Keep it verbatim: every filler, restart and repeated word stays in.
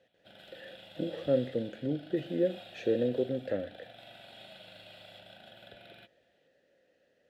Buchhandlung Knupe hier, schönen guten Tag.